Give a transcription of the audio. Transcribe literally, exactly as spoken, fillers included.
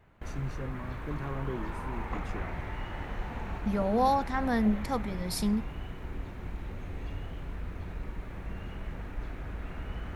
新鲜吗？跟台湾的武士比起来，有哦，他们特别的新。